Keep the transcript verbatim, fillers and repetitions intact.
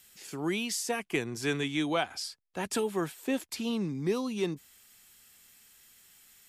Three seconds in the U S That's over fifteen million.